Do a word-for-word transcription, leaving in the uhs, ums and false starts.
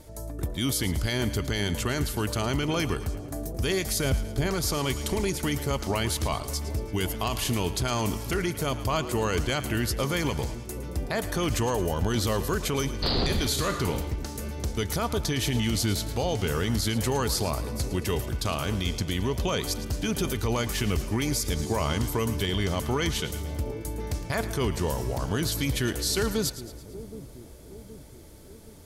reducing pan-to-pan transfer time and labor. They accept Panasonic twenty-three cup rice pots with optional Town thirty cup pot drawer adapters available. Atco drawer warmers are virtually indestructible. The competition uses ball bearings in drawer slides, which over time need to be replaced due to the collection of grease and grime from daily operation. Atco drawer warmers feature service